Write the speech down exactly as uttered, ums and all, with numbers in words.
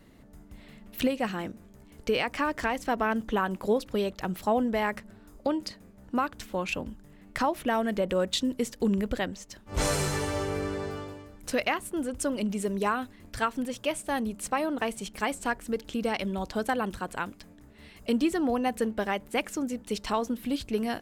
Pflegeheim. D R K-Kreisverband plant Großprojekt am Frauenberg und Marktforschung. Kauflaune der Deutschen ist ungebremst. Zur ersten Sitzung in diesem Jahr trafen sich gestern die zweiunddreißig Kreistagsmitglieder im Nordhäuser Landratsamt. In diesem Monat sind bereits sechsundsiebzigtausend Flüchtlinge